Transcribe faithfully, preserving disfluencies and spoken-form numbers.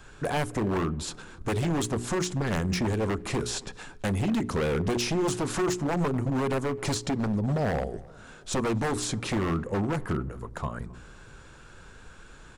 afterwards that he was the first man she had ever kissed, and he declared that she was the first woman who had ever kissed him in the mall. So they both secured a record of a kind.